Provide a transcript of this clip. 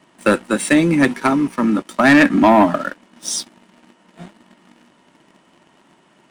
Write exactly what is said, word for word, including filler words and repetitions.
that the thing had come from the planet Mars.